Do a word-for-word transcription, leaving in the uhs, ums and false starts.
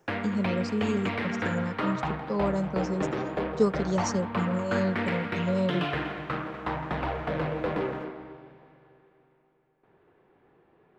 ingeniero civil y pues tiene una constructora, entonces yo quería ser como él, tener dinero.